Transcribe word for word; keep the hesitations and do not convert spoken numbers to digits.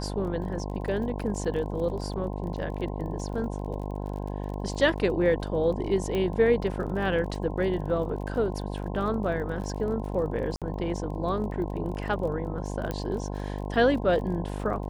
spokeswoman has begun to consider the little smoking jacket indispensable. This jacket, we are told, is a very different matter to the braided velvet coats which were donned by our masculine forebears in the days of long drooping cavalry mustaches, tightly buttoned frock